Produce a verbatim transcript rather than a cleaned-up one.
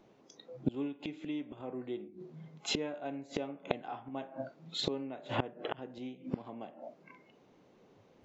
Zulkifli Baharudin, Chia Ann Siang and Ahmad Sonaj Haji Muhammad.